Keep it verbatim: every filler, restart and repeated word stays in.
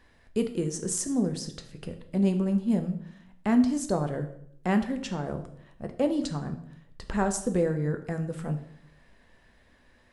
It is a similar certificate enabling him and his daughter and her child at any time to pass the barrier and the frontier.